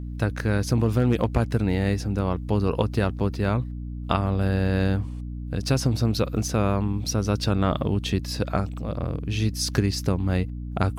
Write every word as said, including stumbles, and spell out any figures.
tak som bol veľmi opatrný, hej, som dával pozor odtiaľ potiaľ, ale časom som sa, som sa začal naučiť a, a, žiť s Kristom, hej, a